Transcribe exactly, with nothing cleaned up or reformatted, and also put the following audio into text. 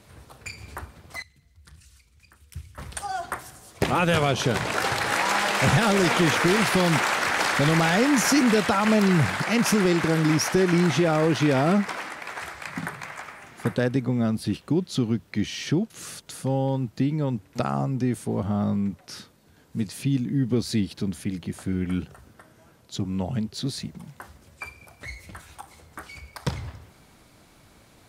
Ah, der war schön. Herrlich gespielt von der Nummer eins in der Damen-Einzelweltrangliste, Li Xiaojia. Verteidigung an sich gut, zurückgeschupft von Ding und dann die Vorhand mit viel Übersicht und viel Gefühl zum neun zu sieben.